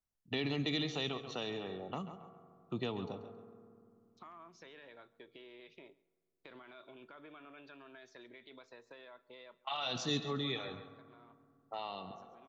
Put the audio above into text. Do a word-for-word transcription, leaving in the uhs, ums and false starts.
डेढ़ घंटे के लिए सही रह- सही रहेगा ना? तू क्या बोलता है? हाँ हाँ, सही रहेगा क्योंकि फिर मन उनका भी मनोरंजन होना है, सेलिब्रिटी बस ऐसे आके हाँ, ऐसे ही अपना थोड़ी फोटो यार। एडिट करना, हाँ, ऐसा तो नहीं।